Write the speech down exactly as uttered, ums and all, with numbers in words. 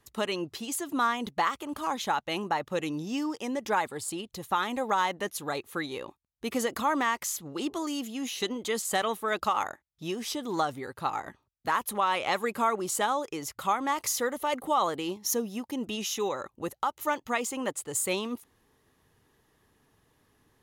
putting peace of mind back in car shopping by putting you in the driver's seat to find a ride that's right for you. Because at CarMax, we believe you shouldn't just settle for a car. You should love your car. That's why every car we sell is CarMax certified quality, so you can be sure with upfront pricing that's the same.